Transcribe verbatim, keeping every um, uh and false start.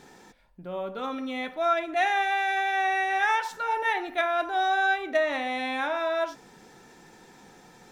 Do domu nie pójdę, aż do Neńka dojdę, aż